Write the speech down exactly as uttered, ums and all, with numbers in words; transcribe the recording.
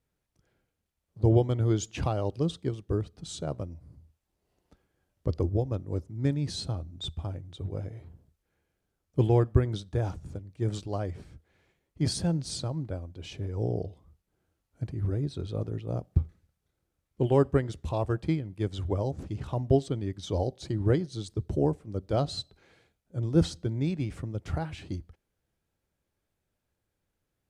The woman who is childless gives birth to seven, but the woman with many sons pines away. The Lord brings death and gives life. He sends some down to Sheol, and he raises others up. The Lord brings poverty and gives wealth. He humbles and he exalts. He raises the poor from the dust and lifts the needy from the trash heap.